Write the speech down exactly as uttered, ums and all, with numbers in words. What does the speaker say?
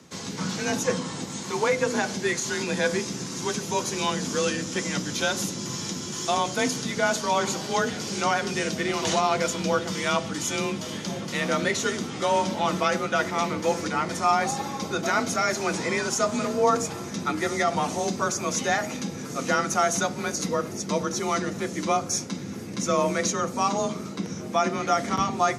And that's it. The weight doesn't have to be extremely heavy. So what you're focusing on is really picking up your chest. Um, thanks to you guys for all your support. You know, I haven't done a video in a while. I got some more coming out pretty soon. And uh, make sure you go on bodybuilding dot com and vote for Dymatize. If the Dymatize wins any of the supplement awards, I'm giving out my whole personal stack of Dymatize supplements. It's worth over two hundred fifty bucks. So make sure to follow bodybuilding dot com, like,